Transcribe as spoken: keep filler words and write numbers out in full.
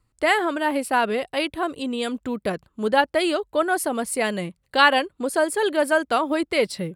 तेँ हमरा हिसाबे एहिठाम ई नियम टूटत मुदा तइयो कोनो समस्या नहि कारण मुसलसल गजल तँ होइते छै।